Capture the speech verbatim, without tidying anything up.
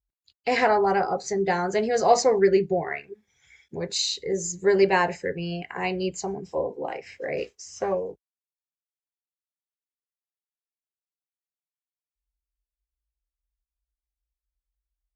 it had a lot of ups and downs, and he was also really boring, which is really bad for me. I need someone full of life, right? So,